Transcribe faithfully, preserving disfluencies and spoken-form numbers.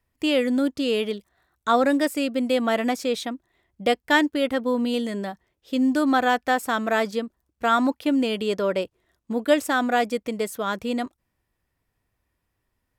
ആയിരത്തിഎഴുന്നൂറ്റിഏഴിൽ ഔറംഗസേബിന്റെ മരണശേഷം ഡെക്കാൻ പീഠഭൂമിയിൽ നിന്ന് ഹിന്ദു മറാത്ത സാമ്രാജ്യം പ്രാമുഖ്യം നേടിയതോടെ മുഗൾ സാമ്രാജ്യത്തിന്റെ സ്വാധീനം